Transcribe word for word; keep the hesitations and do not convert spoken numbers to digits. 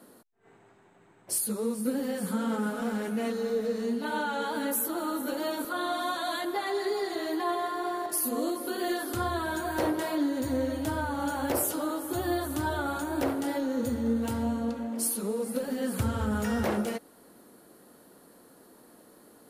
सुब्हानल्लाह सुब्हानल्लाह सुब्हानल्लाह सुब्हानल्लाह Subhan